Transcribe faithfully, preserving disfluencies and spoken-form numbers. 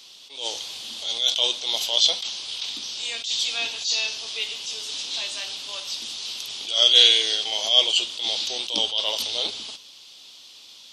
En esta última fase. Y očekivajú, da će pobjediti uzeti taj zadnji bod. Ya que hemos dado los últimos puntos para la final.